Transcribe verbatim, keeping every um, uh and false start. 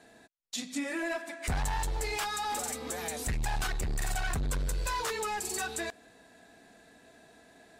You didn't have to cut me off. Say that I could never, that we were nothing.